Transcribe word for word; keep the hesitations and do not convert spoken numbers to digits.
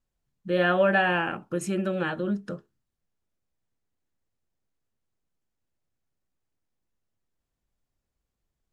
de ahora pues siendo un adulto.